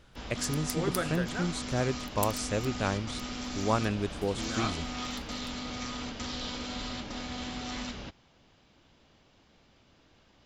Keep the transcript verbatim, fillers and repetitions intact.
Excellency, the Frenchman's carriage passed several times, one and which was treason.